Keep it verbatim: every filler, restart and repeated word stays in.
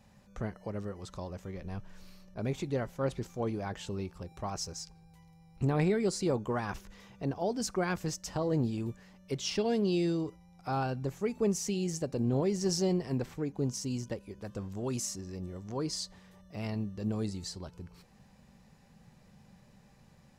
print, whatever it was called, I forget now. Uh, make sure you do that first before you actually click process. Now here you'll see a graph, and all this graph is telling you, it's showing you uh, the frequencies that the noise is in and the frequencies that, you, that the voice is in, your voice and the noise you've selected.